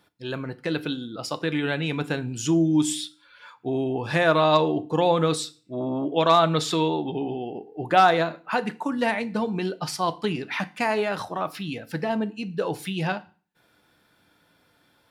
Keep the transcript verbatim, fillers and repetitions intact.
لما نتكلم في الاساطير اليونانيه مثلا زوس وهيرا وكرونوس واورانوس وغايا، هذه كلها عندهم من الاساطير حكايه خرافيه، فدائما يبداوا فيها